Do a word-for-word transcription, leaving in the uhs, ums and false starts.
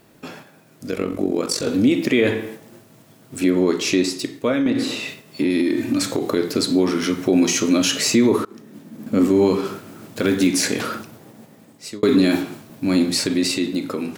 дорогого отца Дмитрия, в его честь и память, и насколько это с Божьей же помощью в наших силах, в его традициях. Сегодня моим собеседником